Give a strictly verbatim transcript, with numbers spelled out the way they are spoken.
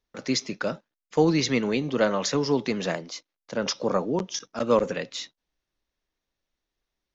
artística fou disminuint durant els seus últims anys transcorreguts a Dordrecht.